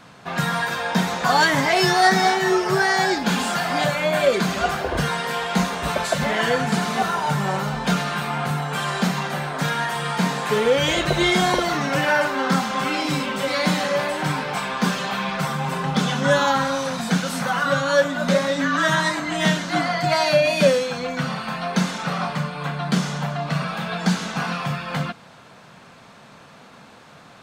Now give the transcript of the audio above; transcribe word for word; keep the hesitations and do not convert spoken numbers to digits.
I hate Wednesday. Baby, I'll never be there. Thursday night every day.